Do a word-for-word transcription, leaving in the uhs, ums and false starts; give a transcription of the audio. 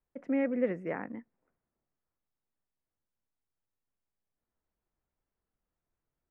Etmeyebiliriz yani.